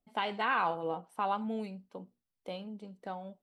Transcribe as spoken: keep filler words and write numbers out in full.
Sai da aula, fala muito, entende? Então